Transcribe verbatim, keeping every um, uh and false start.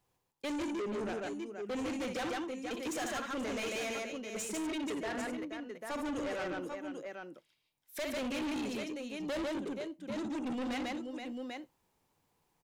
ƴellirde nura ƴellirde jam e kisa hakkunde leyɗele ɓe sembinde darde fabudu e rando fedde ngelliije dontude dubbuɗi mumen